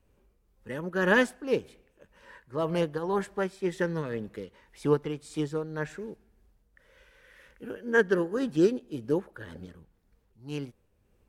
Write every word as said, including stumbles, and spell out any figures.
Прям гора с плеч. Главное, галош почти что новенькая. Всего третий сезон ношу. На другой день иду в камеру. Нельзя.